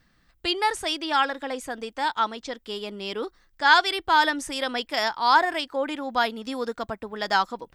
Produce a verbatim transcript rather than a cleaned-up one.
பின்னர் செய்தியாளர்களை சந்தித்த அமைச்சர் கே என் நேரு, காவிரி பாலம் சீரமைக்க ஆறரை கோடி ரூபாய் நிதி ஒதுக்கப்பட்டுள்ளதாகவும்,